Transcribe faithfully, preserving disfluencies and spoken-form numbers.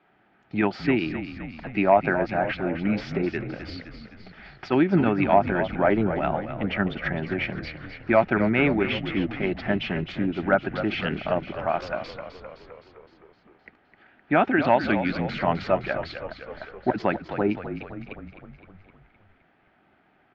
you'll see that the author has actually restated this. So even though the author is writing well in terms of transitions, the author may wish to pay attention to the repetition of the process. The author is also using strong subjects, words like plate,